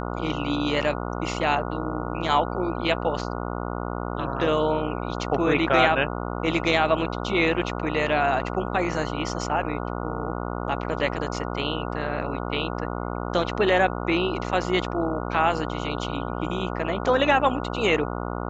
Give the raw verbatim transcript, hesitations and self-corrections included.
ele era viciado em álcool e aposta. Então, e, tipo, ele ganhava, ele ganhava muito dinheiro, tipo, ele era tipo um paisagista, sabe? Tipo, lá pra década de setenta, oitenta. Então, tipo, ele era bem, ele fazia, tipo, casa de gente rica, né? Então ele ganhava muito dinheiro.